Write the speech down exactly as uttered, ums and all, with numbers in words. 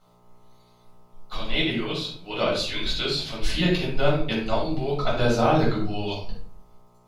Cornelius wurde als jüngstes von vier Kindern in Naumburg an der Saale geboren.